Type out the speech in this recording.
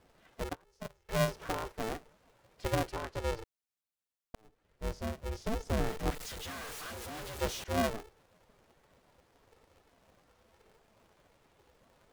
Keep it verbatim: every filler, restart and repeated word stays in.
Destroy them.